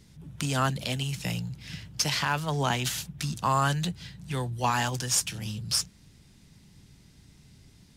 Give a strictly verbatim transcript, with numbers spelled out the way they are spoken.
beyond anything, to have a life beyond your wildest dreams.